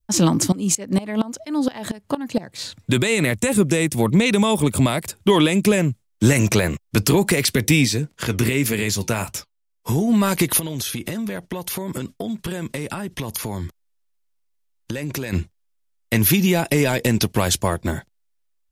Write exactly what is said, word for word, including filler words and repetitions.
Land van I Z Nederland en onze eigen Connor Klerks. De B N R Tech Update wordt mede mogelijk gemaakt door Lenklen. Lenklen. Betrokken expertise, gedreven resultaat. Hoe maak ik van ons VMware-platform een on-prem A I-platform? Lenklen. NVIDIA A I Enterprise Partner.